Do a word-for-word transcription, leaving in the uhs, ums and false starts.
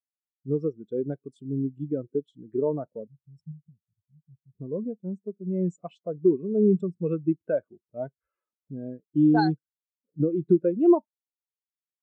no zazwyczaj jednak potrzebujemy gigantyczny gro nakładów. Technologia często to nie jest aż tak dużo, no nie licząc może deep techów, tak? I, tak. No i tutaj nie ma